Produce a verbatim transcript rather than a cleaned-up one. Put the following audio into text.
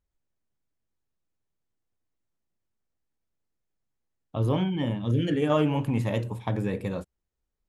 اظن اظن الاي اي ممكن يساعدكم في حاجه زي كده.